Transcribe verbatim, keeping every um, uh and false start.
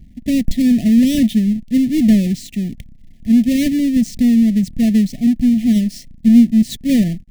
At that time Elijah, in Rebell Street, and Gladney was staying at his brother's empty house in Eaton Square.